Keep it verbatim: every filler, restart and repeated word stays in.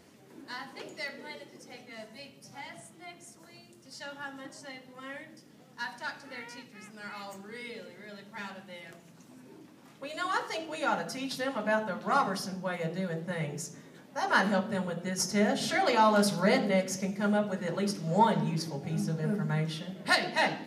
I think they're planning to take a big test next week to show how much they've learned. I've talked to their teachers and they're all really, really proud of them. Well, you know, I think we ought to teach them about the Robertson way of doing things. That might help them with this test. Surely all us rednecks can come up with at least one useful piece of information. Hey, hey,